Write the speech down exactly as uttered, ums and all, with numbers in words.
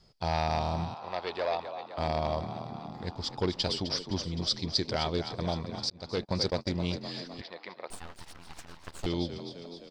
a ona věděla, a jako kolik času už plus minus kým si trávit. Já mám, jsem takový konzervativní, když někým pracuju,